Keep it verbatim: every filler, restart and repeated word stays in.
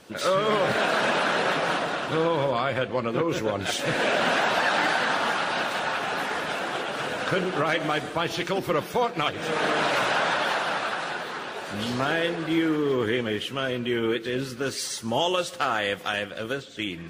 Oh, oh I had one of those once. Couldn't ride my bicycle for a fortnight. Mind you, Hamish, mind you, it is the smallest hive I've ever seen.